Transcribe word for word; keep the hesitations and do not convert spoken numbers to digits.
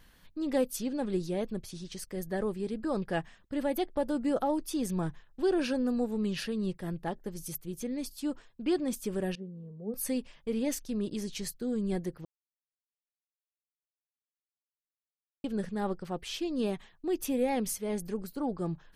негативно влияет на психическое здоровье ребенка, приводя к подобию аутизма, выраженному в уменьшении контактов с действительностью, бедности выражения эмоций, резкими и зачастую неадекватными навыков общения, мы теряем связь друг с другом,